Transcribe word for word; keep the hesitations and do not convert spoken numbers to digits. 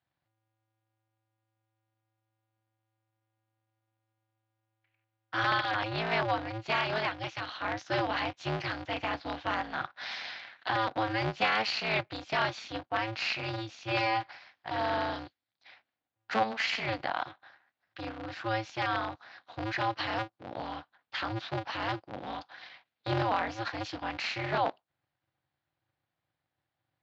啊，因为我们家有两个小孩儿，所以我还经常在家做饭呢。呃，我们家是比较喜欢吃一些，呃，中式的，比如说像红烧排骨、糖醋排骨，因为我儿子很喜欢吃肉。